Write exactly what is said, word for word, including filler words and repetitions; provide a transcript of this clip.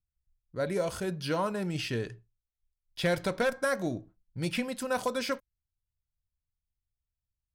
ولی آخه جا نمیشه. چرت و پرت نگو. میکی میتونه خودشو